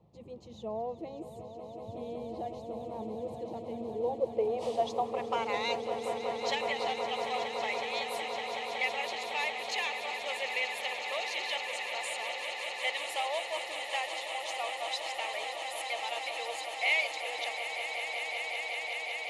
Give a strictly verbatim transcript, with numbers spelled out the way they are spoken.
De vinte jovens que já estão na música, já tem um longo tempo, já estão preparados, já viajaram para fora do país. E agora a gente vai para o Teatro Arthur Azevedo, serão dois dias de apresentação. Teremos a oportunidade de mostrar os nossos talentos, que é maravilhoso, é de grande